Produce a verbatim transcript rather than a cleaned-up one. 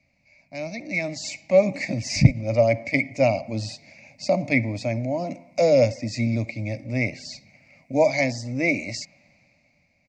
And I think the unspoken thing that I picked up was some people were saying, why on earth is he looking at this? What has this